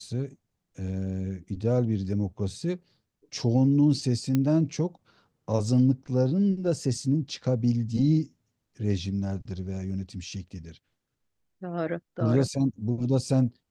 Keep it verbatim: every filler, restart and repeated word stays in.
e, ideal bir demokrasi çoğunluğun sesinden çok azınlıkların da sesinin çıkabildiği rejimlerdir veya yönetim şeklidir. Doğru, Burada doğru. sen burada sen